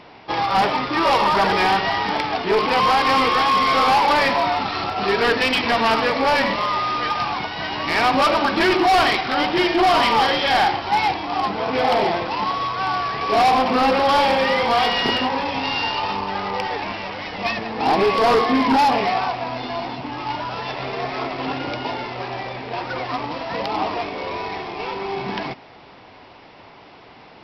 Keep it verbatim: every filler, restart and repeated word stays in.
I see two of them coming down. You'll step right down the ground, you go that way. Do thirteen, you come right this way. And I'm looking for two twenty. Through two twenty, where you at? Okay. Dolphins right away. I need to go to two twenty.